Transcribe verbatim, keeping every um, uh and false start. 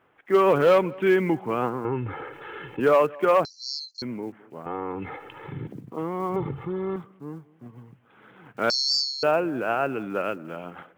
Ska hem till morsan. Jag ska hem till morsan. Ah, ah, ah, ah. La la la la la.